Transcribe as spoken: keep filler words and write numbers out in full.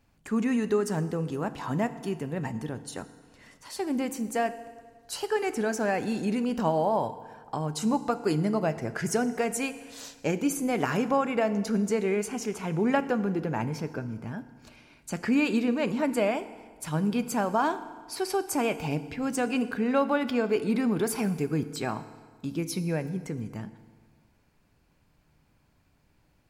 교류 유도 전동기와 변압기 등을 만들었죠. 사실 근데 진짜 최근에 들어서야 이 이름이 더 어, 주목받고 있는 것 같아요. 그전까지 에디슨의 라이벌이라는 존재를 사실 잘 몰랐던 분들도 많으실 겁니다. 자, 그의 이름은 현재 전기차와 수소차의 대표적인 글로벌 기업의 이름으로 사용되고 있죠. 이게 중요한 힌트입니다.